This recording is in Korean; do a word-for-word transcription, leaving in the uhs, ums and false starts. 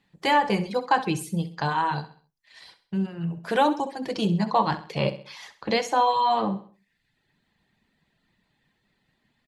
극대화되는 효과도 있으니까 음 그런 부분들이 있는 것 같아. 그래서